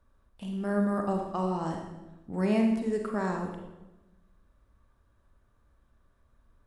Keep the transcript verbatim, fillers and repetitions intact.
A murmur of awe ran through the crowd.